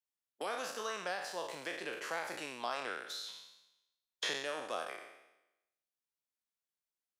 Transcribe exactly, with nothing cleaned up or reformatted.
Why was Ghislaine Maxwell convicted of trafficking minors? To nobody.